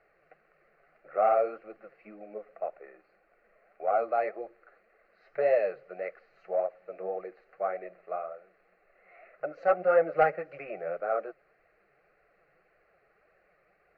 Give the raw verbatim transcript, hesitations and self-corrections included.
drowsed with the fume of poppies, while thy hook spares the next swath and all its twined flowers, and sometimes like a gleaner thou dost